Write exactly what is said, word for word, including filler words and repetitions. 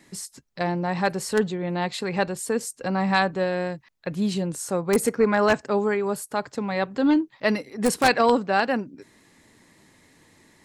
and I had a surgery, and I actually had a cyst, and I had uh, adhesions. So basically my left ovary was stuck to my abdomen. And despite all of that, and